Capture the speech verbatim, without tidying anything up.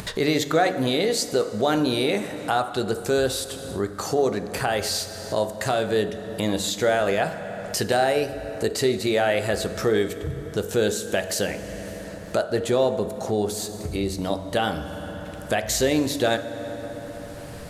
It is great news that one year after the first recorded case of COVID in Australia, today the T G A has approved the first vaccine. But the job, of course, is not done. Vaccines don't